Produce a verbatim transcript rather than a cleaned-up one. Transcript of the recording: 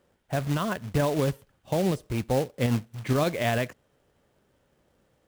have not dealt with homeless people and drug addicts